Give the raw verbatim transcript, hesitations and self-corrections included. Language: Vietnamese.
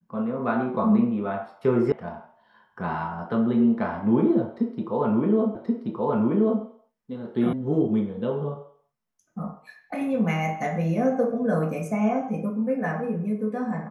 Còn nếu bạn đi Quảng Ninh thì bạn chơi riêng cả cả tâm linh, cả núi, là thích thì có cả núi luôn, thích thì có cả núi luôn, nên là tùy gu của mình ở đâu thôi. Ờ. Ê, nhưng mà tại vì á, tôi cũng lười chạy xe á, thì tôi không biết là ví dụ như tôi tới Hà